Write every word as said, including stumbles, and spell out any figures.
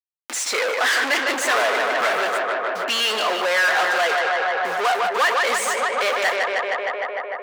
too. And so being aware of like what what is it that